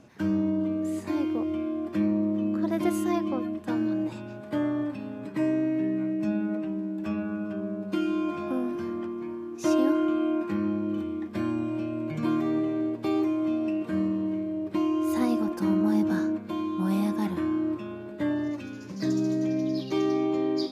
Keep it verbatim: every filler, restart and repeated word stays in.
最後これで最後だもんね。うんしよう。最後と思えば燃え上がる。